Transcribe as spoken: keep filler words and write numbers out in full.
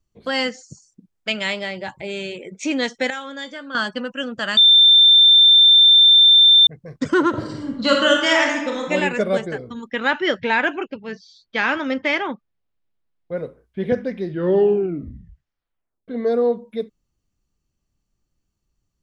Pues, venga, venga, venga. Eh, si no esperaba una llamada que me preguntaran. Yo creo que así como que la Moviste respuesta, rápido. como que rápido, claro, porque pues ya no me entero. Bueno, fíjate que yo primero, ¿qué